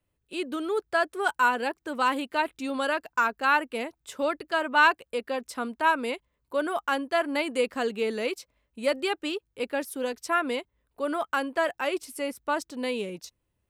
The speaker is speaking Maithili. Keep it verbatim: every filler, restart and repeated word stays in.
ई दुनू तत्व आ रक्तवाहिका ट्यूमरक आकारकेँ छोट करबाक एकर क्षमतामे कोनो अन्तर नहि देखल गेल अछि, यद्यपि एकर सुरक्षामे कोनो अन्तर अछि से स्पष्ट नहि अछि।